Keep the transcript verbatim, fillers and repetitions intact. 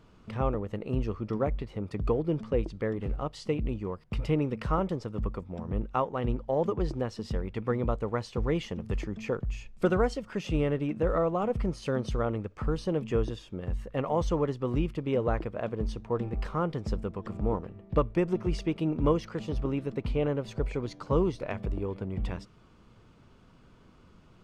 encounter with an angel who directed him to golden plates buried in upstate New York containing the contents of the Book of Mormon, outlining all that was necessary to bring about the restoration of the true church. For the rest of Christianity, there are a lot of concerns surrounding the person of Joseph Smith, and also what is believed to be a lack of evidence supporting the contents of the Book of Mormon. But biblically speaking, most Christians believe that the canon of Scripture was closed after the Old and New Testament.